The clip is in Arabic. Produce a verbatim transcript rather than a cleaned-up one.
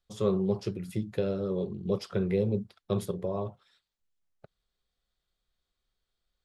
مثلا ماتش بلفيكا، ماتش كان جامد خمسة أربعة.